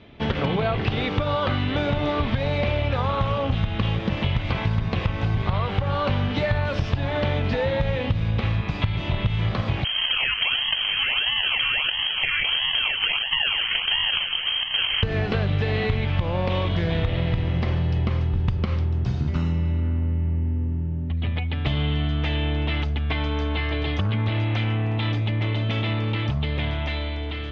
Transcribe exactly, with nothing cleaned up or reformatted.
Well, keep on moving on, on from yesterday. There's a day for grace.